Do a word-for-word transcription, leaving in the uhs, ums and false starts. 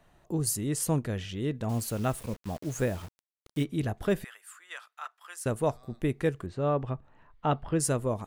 osé s'engager dans un affrontement ouvert et il a préféré fuir après avoir coupé quelques arbres, après avoir